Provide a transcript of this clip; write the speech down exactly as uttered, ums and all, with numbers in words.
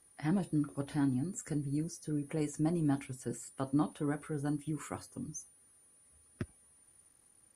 Hamilton quaternions can be used to replace many matrices, but not to represent view frustums.